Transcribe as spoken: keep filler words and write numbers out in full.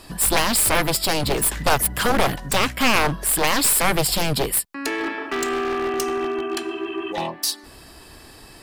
slash service changes. That's coda.com slash service changes.